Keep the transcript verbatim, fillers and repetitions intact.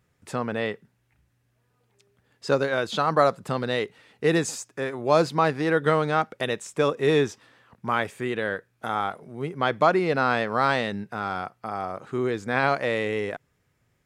Tillman eight. So the, uh, Sean brought up the Tillman eight. It is, it was my theater growing up, and it still is my theater. Uh, we, my buddy and I, Ryan, uh, uh, who is now a